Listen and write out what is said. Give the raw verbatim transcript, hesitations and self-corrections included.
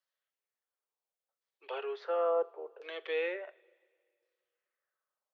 भरोसा टूटने पे